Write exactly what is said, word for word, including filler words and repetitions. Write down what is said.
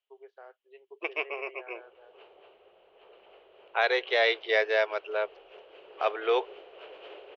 के साथ जिनको खेलने भी नहीं आ रहा था। अरे क्या ही किया जाए मतलब अब लोग